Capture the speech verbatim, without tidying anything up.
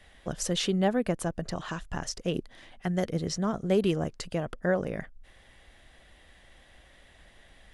Olive says she never gets up until half past eight, and that it is not ladylike to get up earlier.